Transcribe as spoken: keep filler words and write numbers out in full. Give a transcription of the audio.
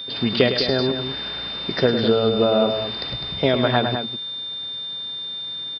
rejects him because of uh, him having